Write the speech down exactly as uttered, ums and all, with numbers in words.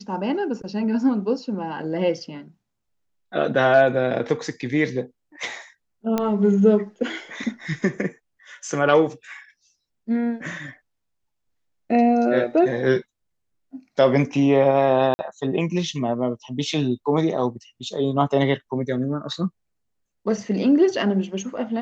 تعبانه بس عشان الجوازه ما تبصش ما قالهاش يعني. آه، ده ده توكسيك كبير ده. اه بالظبط. بس ملعوب. مم. آه آه، بس آه، طب انتي آه، في الانجليش ما ما بتحبيش الكوميدي او بتحبيش اي نوع تاني غير الكوميدي عموما اصلا؟ بس في الانجليش انا مش بشوف افلام